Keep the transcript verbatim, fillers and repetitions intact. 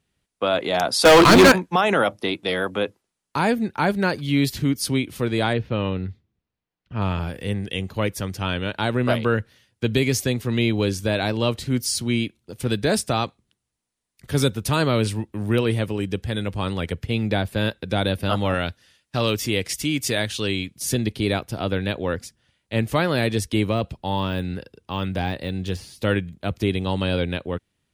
But yeah, so you know, minor update there, but I've I've not used Hootsuite for the iPhone uh, in in quite some time. I remember right. the biggest thing for me was that I loved Hootsuite for the desktop because at the time I was r- really heavily dependent upon like a ping dot f m uh-huh. or a hello T X T to actually syndicate out to other networks. And finally, I just gave up on on that and just started updating all my other networks.